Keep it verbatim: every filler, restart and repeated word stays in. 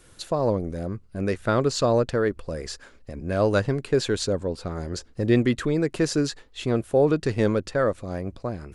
following them, and they found a solitary place, and Nell let him kiss her several times, and in between the kisses she unfolded to him a terrifying plan.